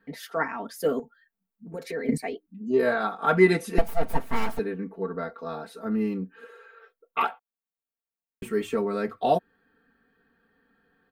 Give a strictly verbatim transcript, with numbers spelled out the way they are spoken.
Stroud. So what's your insight? Yeah, I mean, it's it's a faceted quarterback class. I mean, I, this ratio where like all